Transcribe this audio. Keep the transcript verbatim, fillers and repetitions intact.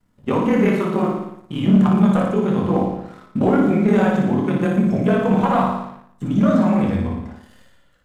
여기에 대해서 또 이 윤 당선자 쪽에서도 뭘 공개해야 할지 모르겠는데 그럼 공개할 거면 하라. 지금 이런 상황이 된 겁니다.